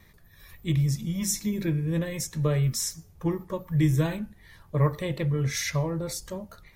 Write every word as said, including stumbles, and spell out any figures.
It is easily recognized by its bullpup design, rotatable shoulder stock,